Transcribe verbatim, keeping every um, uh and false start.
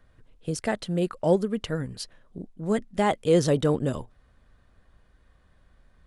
He's got to make all the returns. What that is, I don't know.